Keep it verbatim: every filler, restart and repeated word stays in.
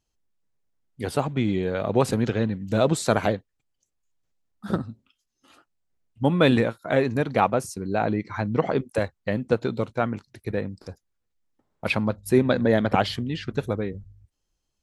يا صاحبي ابوه سمير غانم ده ابو السرحان. المهم اللي نرجع بس بالله عليك هنروح امتى؟ يعني انت تقدر تعمل كده امتى؟ عشان ما تسي... ما يعني ما تعشمنيش وتغلى بيا.